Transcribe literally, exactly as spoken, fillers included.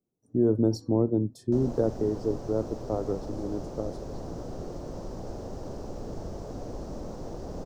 You have missed more than two decades of rapid progress in the image processing.